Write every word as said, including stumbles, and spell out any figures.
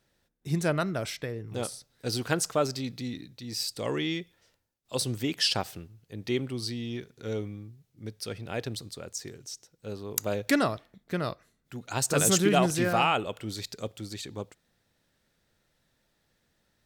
hintereinander stellen muss. Ja. Also du kannst quasi die, die, die Story aus dem Weg schaffen, indem du sie ähm, mit solchen Items und so erzählst. Also, weil genau, genau. Du hast dann als Spieler auch die Wahl, ob du sich, ob du sich überhaupt